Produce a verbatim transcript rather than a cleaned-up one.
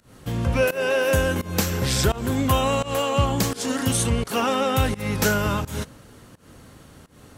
Ben жаным ау жүрсің қайда?